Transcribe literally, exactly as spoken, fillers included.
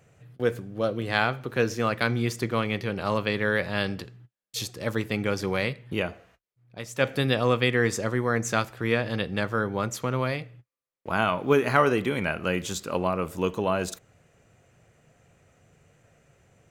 with what we have, because you know, like I'm used to going into an elevator and just everything goes away. Yeah. I stepped into elevators everywhere in South Korea and it never once went away. Wow. What, how are they doing that? Like just a lot of localized?